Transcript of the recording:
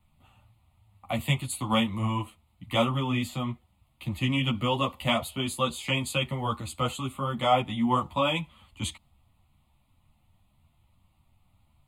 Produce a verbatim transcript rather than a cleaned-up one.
I think it's the right move. You got to release him. Continue to build up cap space. Let Shane Steichen work, especially for a guy that you weren't playing. Just